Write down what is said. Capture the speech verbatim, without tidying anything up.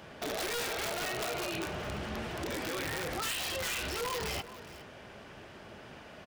Why are you not doing it?